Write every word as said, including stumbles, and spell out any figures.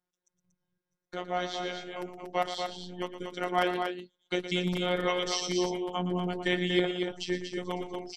Que vaja a ocupar-se lloc de treball que tingui relació amb la matèria objecte del curs.